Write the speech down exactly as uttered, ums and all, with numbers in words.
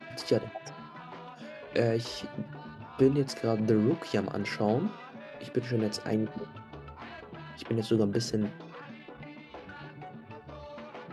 Ja, der Äh, ich bin jetzt gerade The Rookie am Anschauen. Ich bin schon jetzt ein ich bin jetzt sogar 'n bisschen